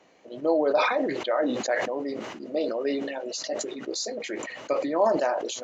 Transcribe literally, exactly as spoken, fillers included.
and you know where the hydrogens are. You, in fact, know they, you may know they didn't have this tetrahedral symmetry. But beyond that, there's